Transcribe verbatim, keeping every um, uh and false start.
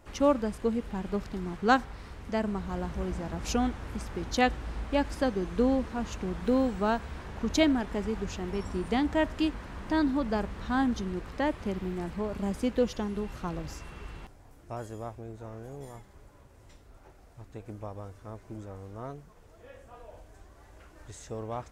чор дастгоҳи пардохти маблағ дар маҳаллаҳои Зарафшон, Испечак, яксаду ду, ҳаштоду ду ва кӯчаи марказии Душанбе дидан кард, ки танҳо дар панҷ нукта терминалҳо расид доштанду халос. баъзе вақт мегузаронем ва вақте ки ба банкҳам пул гузаронанд бисёр вақт